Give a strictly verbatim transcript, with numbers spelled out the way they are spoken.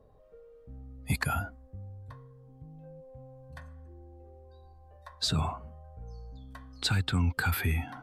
Egal. So, Zeitung, Kaffee,